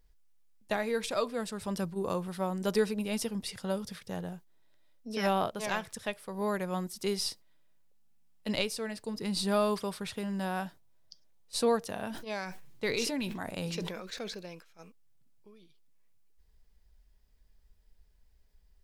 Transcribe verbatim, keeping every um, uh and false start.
daar heerste ook weer een soort van taboe over. Van, dat durf ik niet eens tegen een psycholoog te vertellen. Terwijl, ja, dat is ja. eigenlijk te gek voor woorden. Want het is... Een eetstoornis komt in zoveel verschillende soorten. Ja. Er is er niet maar één. Ik zit nu ook zo te denken van... Oei.